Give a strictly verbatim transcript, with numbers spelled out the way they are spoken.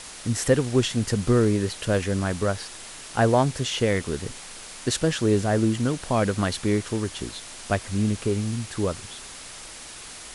Instead of wishing to bury this treasure in my breast, I long to share it with it, especially as I lose no part of my spiritual riches by communicating them to others.